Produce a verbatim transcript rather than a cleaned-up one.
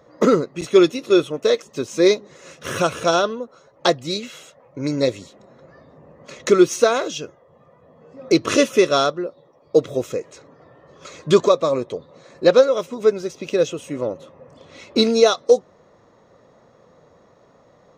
puisque le titre de son texte c'est Chacham Adif Minavi, que le sage est préférable au prophète. De quoi parle-t-on? Là-bas, le Rav Kook va nous expliquer la chose suivante. Il n'y a aucun